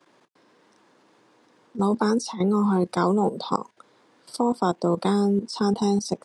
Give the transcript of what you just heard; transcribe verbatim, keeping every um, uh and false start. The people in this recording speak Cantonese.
老闆請我去九龍塘科發道間餐廳食飯